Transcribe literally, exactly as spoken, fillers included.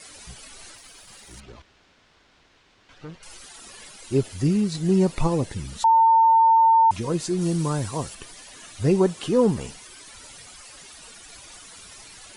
If these Neapolitans rejoicing in my heart, they would kill me.